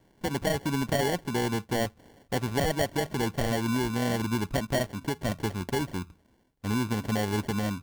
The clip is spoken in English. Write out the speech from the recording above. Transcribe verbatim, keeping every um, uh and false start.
put in the parakeet in the car yesterday that, uh, that was right left yesterday, Tyler, when you were able to do the pump, pass, and kick competition with Casey. And he was going to come over, he said, man,